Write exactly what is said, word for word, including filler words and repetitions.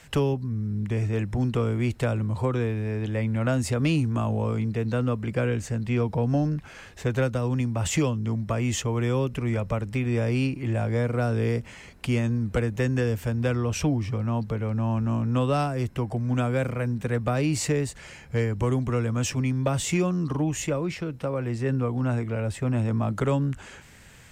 Esto desde el punto de vista a lo mejor de, de, de la ignorancia misma o intentando aplicar el sentido común, se trata de una invasión de un país sobre otro y a partir de ahí la guerra de quien pretende defender lo suyo, ¿no? Pero no, no, no da esto como una guerra entre países eh, por un problema, es una invasión. Rusia, hoy yo estaba leyendo algunas declaraciones de Macron